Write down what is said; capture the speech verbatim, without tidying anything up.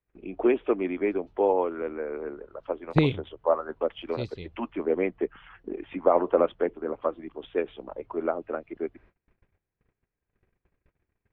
in questo mi rivedo un po' l- l- la fase di non sì. possesso palla del Barcellona, sì, perché sì. tutti ovviamente eh, si valuta l'aspetto della fase di possesso, ma è quell'altra anche per